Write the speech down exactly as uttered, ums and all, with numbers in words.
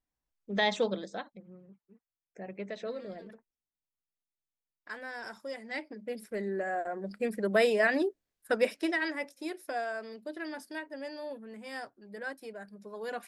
ده شغل صح يعني؟ تارجتها شغل مم، ولا؟ انا اخويا هناك مقيم في ال- مقيم في دبي يعني. فبيحكي لي عنها كتير، فمن كتر ما سمعت منه ان هي دلوقتي بقت متطوره